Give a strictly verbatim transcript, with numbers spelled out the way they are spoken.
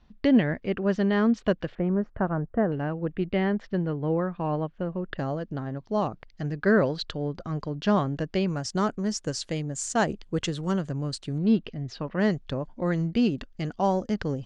dinner, it was announced that the famous Tarantella would be danced in the lower hall of the hotel at nine o'clock, and the girls told Uncle John that they must not miss this famous sight, which is one of the most unique in Sorrento, or indeed in all Italy.